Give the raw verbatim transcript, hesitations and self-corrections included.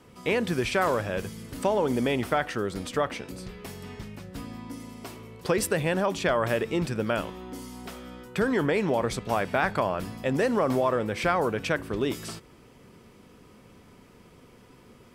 and to the shower head following the manufacturer's instructions. Place the handheld shower head into the mount. Turn your main water supply back on and then run water in the shower to check for leaks.